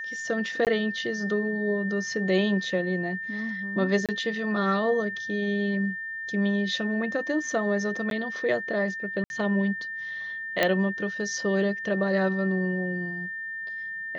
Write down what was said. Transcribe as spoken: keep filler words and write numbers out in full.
que são diferentes do, do Ocidente ali, né? Uhum. Uma vez eu tive uma aula que, que me chamou muita atenção, mas eu também não fui atrás para pensar muito. Era uma professora que trabalhava num,